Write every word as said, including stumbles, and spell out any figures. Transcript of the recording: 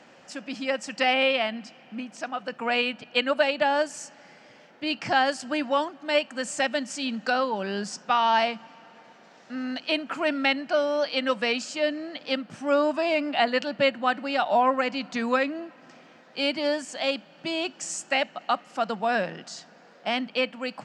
to be here today and meet some of the great innovators, because we won't make the seventeen goals by um, incremental innovation, improving a little bit what we are already doing. It is a big step up for the world, and it requires